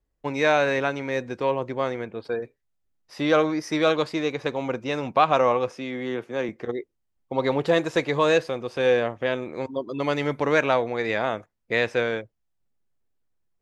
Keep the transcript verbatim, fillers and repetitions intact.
comunidad del anime, de todos los tipos de anime, entonces sí vi algo, sí vi algo así de que se convertía en un pájaro o algo así vi al final y creo que como que mucha gente se quejó de eso, entonces al final no, no me animé por verla, como que dije, ah, que ese...